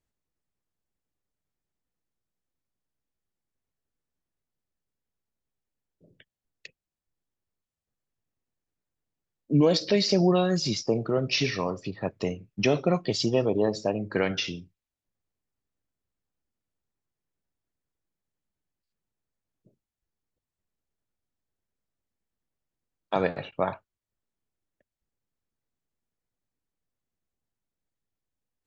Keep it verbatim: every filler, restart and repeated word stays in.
No estoy seguro de si está en Crunchyroll, fíjate. Yo creo que sí debería de estar en Crunchy. A ver, va.